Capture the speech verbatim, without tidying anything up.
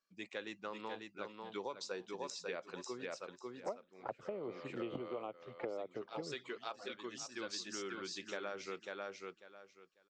décalé d'un an d'Europe, ça a été décidé après le Covid. Après, le COVID, ouais. Donc, après euh, aussi les Jeux Olympiques à Tokyo. On sait qu'après le Covid, c'était aussi le, le décalage, décalage, décalage.